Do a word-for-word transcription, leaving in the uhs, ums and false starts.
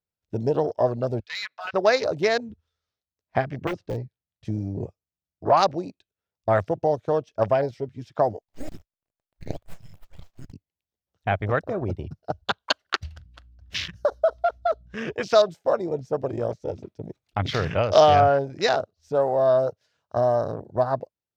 the middle of another day. And by the way, again, happy birthday to Rob Wheat, our football coach at Vining Strip used to call him. Happy birthday, Wheatie. It sounds funny when somebody else says it to me. I'm sure it does. Uh, yeah. yeah. So, uh, uh, Rob,